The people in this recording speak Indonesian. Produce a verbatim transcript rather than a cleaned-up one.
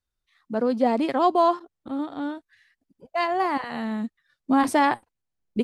Baru jadi roboh. Heeh. Enggak lah. Masa di